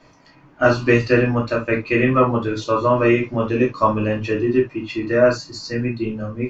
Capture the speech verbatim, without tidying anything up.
از بهترین متفکرین و مدل‌سازان و یک مدل کاملا جدید پیچیده از سیستمی دینامیک